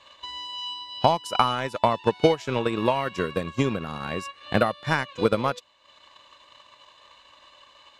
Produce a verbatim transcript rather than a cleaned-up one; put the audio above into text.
Hawks' eyes are proportionally larger than human eyes and are packed with a much